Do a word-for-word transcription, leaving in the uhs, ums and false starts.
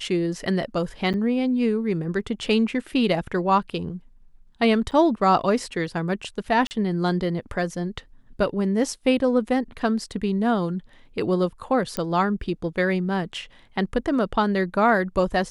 shoes and that both Henry and you remember to change your feet after walking. I am told raw oysters are much the fashion in London at present, but when this fatal event comes to be known, it will of course alarm people very much, and put them upon their guard both as